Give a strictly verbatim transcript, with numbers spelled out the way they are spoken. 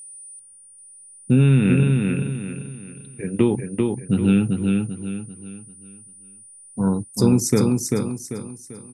嗯，原路，原路，嗯哼，嗯哼，嗯哼，嗯，棕色，棕色。